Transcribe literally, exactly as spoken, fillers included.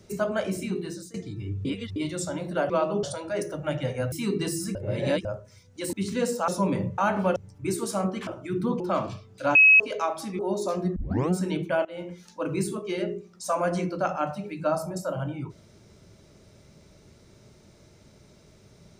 स्थापना इसी उद्देश्य से की गई। ये जो संयुक्त राष्ट्र संघ का स्थापना किया गया इसी उद्देश्य से किया गया, जिस पिछले सालों में आठ वर्ष विश्व शांति का युद्धों था राष्ट्रों की आपसी को शांतिपूर्ण से निपटाने और विश्व के सामाजिक तथा आर्थिक विकास में सराहनीय